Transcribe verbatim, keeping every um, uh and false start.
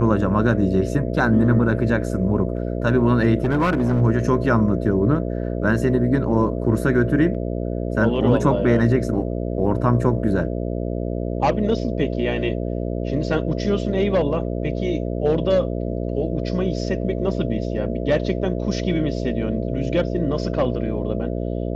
olacağım aga diyeceksin. Kendini bırakacaksın moruk. Tabii bunun eğitimi var. Bizim hoca çok iyi anlatıyor bunu. Ben seni bir gün o kursa götüreyim. Sen Olur onu çok ya. beğeneceksin. O ortam çok güzel. Abi nasıl peki yani? Şimdi sen uçuyorsun eyvallah. Peki orada o uçmayı hissetmek nasıl bir his ya? Gerçekten kuş gibi mi hissediyorsun? Rüzgar seni nasıl kaldırıyor orada ben?